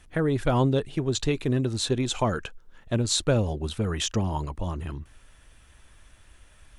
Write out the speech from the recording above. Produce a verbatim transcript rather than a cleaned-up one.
Harry found that he was taken into the city's heart, and a spell was very strong upon him.